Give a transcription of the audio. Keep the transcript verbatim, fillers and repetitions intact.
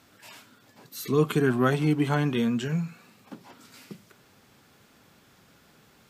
It's located right here behind the engine.